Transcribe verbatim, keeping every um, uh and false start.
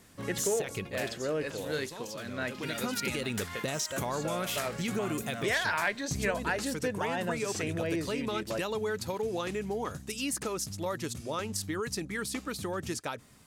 It's cool. Second yeah, it's really cool. It's really cool. And like, when it comes to getting the best car wash, you go to Epic Yeah, Shop. I just, you know, I just did mine the same way as you did. Delaware Total Wine and More. The East Coast's largest wine, spirits, and beer superstore just got